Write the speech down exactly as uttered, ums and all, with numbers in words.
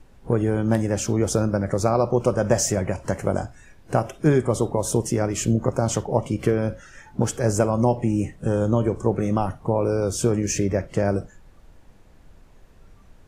hogy mennyire súlyos az embernek az állapota, de beszélgettek vele. Tehát ők azok a szociális munkatársak, akik most ezzel a napi nagyobb problémákkal, szörnyűségekkel